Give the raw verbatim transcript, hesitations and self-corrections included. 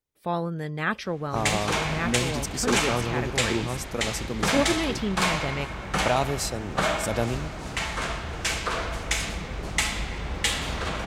fall in the natural wellness or natural alternatives categories. The COVID nineteen pandemic. Právě jsem zadaný.